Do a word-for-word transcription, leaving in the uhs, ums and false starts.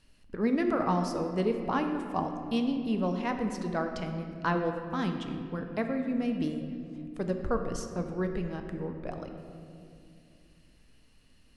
But remember also that if by your fault any evil happens to D'Artagnan, I will find you wherever you may be, for the purpose of ripping up your belly.